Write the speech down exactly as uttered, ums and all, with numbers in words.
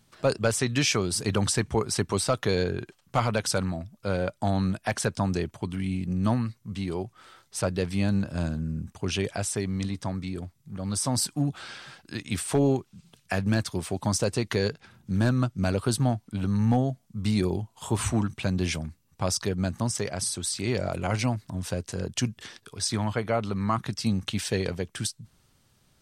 bah, bah, c'est deux choses. Et donc, c'est pour, c'est pour ça que, paradoxalement, euh, en acceptant des produits non bio, ça devient un projet assez militant bio. Dans le sens où il faut admettre, il faut constater que même, malheureusement, le mot bio refoule plein de gens. Parce que maintenant, c'est associé à l'argent, en fait. Tout, si on regarde le marketing qu'il fait avec tous